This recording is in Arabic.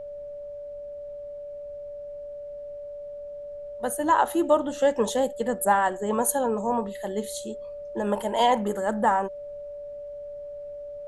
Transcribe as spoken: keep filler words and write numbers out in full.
بس لا، في برضو شوية مشاهد كده تزعل، زي مثلا ان هو ما بيخلفش لما كان قاعد بيتغدى عند